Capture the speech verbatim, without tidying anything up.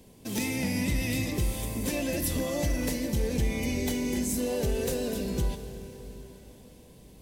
دي دلت حر بریزه